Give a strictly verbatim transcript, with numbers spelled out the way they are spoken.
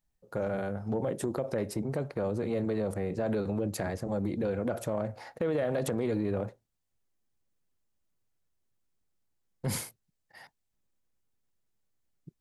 uh, bố mẹ chu cấp tài chính các kiểu, tự nhiên bây giờ phải ra đường bươn trải xong rồi bị đời nó đập cho ấy. Thế bây giờ em đã chuẩn bị được gì rồi?